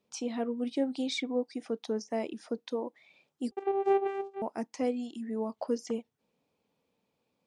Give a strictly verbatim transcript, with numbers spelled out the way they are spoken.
Ati “Hari uburyo bwinshi bwo kwifotoza ifoto ikugaragaraho atari ibi wakoze.